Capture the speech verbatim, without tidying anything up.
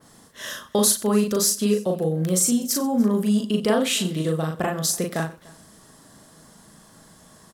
O spojitosti obou měsíců mluví i další lidová pranostika.